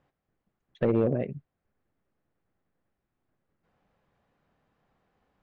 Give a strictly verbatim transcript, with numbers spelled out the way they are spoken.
सही है भाई।